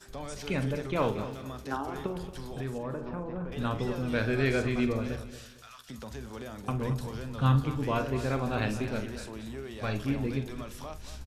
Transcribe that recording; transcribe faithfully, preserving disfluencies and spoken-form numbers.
इसके अंदर क्या होगा, ना तो रिवॉर्ड अच्छा होगा ना तो उसमें पैसे देगा, सीधी बात है। हम लोग काम की को बात लेकर बंदा हेल्प भी कर भाई की, लेकिन